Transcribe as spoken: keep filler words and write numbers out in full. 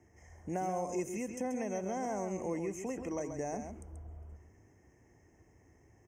Now, if you turn it around or you flip it like that,